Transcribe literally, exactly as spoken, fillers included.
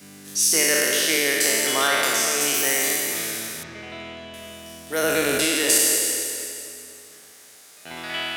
stand up and share and come out and say anything. Rather than do this.